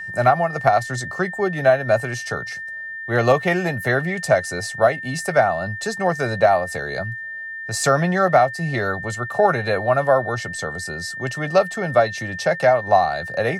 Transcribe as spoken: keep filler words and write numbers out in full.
and I'm one of the pastors at Creekwood United Methodist Church. We are located in Fairview, Texas, right east of Allen, just north of the Dallas area. The sermon you're about to hear was recorded at one of our worship services, which we'd love to invite you to check out live at eight